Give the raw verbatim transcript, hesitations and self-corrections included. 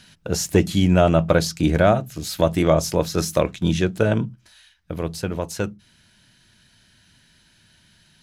z Tetína na Pražský hrad. Svatý Václav se stal knížetem v roce dvacet.